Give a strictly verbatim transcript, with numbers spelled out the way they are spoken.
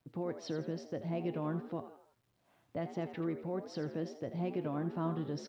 Report surfaced that Hagedorn fo- That's after report surfaced that Hagedorn founded a